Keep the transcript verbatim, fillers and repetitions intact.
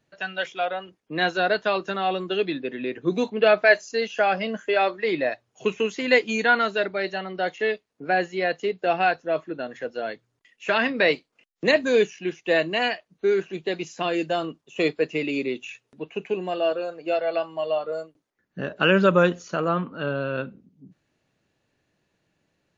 vətəndaşların nəzarət altına alındığı bildirilir. Hüquq müdafiəçisi Şahin Xiyavli ilə xüsusilə İran-Azərbaycanındakı vəziyyəti daha ətraflı danışacaq. Şahin bəy, nə böyüklükdə, nə böyüklükdə bir sayıdan söhbət eləyirik? Bu tutulmaların, yaralanmaların. Əli Rza bəy, salam.